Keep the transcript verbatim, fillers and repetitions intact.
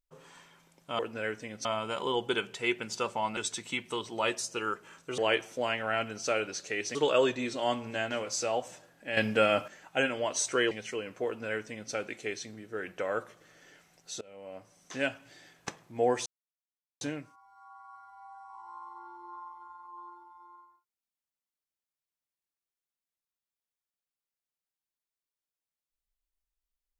Uh, and everything. Uh, that little bit of tape and stuff on just to keep those lights that are, there's light flying around inside of this casing. Little L E Ds on the Nano itself, and uh, I didn't want stray. It's really important that everything inside the casing be very dark. So uh, yeah, more soon.